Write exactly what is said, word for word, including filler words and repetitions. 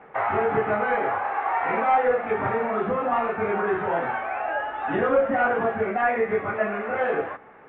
இரண்டாயிரத்தி பதிமூணு ஜூன் மாதத்தில் முடித்தோம். இருபத்தி ஆறு பத்து இரண்டாயிரத்தி பன்னெண்டு